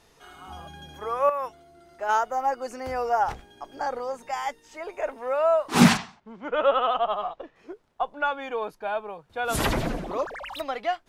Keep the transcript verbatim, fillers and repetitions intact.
Bro कहा था ना कुछ नहीं होगा, अपना रोज का है, चिल कर ब्रो। अपना भी रोज का है ब्रो, चलो। ब्रो मैं मर गया?